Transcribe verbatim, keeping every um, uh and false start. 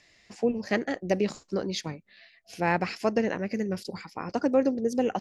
مقفول وخانقه ده بيخنقني شويه، فبفضل الاماكن المفتوحه. فاعتقد برضو بالنسبه